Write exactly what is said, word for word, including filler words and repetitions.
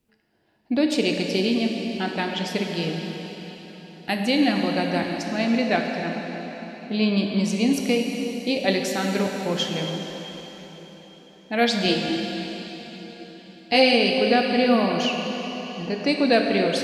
дочери Екатерине, а также Сергею. Отдельная благодарность моим редакторам Лине Незвинской и Александру Кошелеву. Рождение. «Эй, куда прешь?» «Это ты куда прешь?»